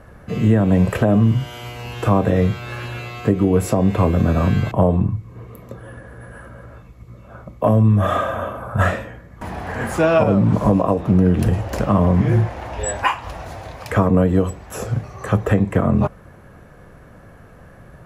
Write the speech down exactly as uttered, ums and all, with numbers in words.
Gi han en klem, ta deg det gode samtalet med han om om om, om alt mulig, om hva han har gjort, hva tenker han.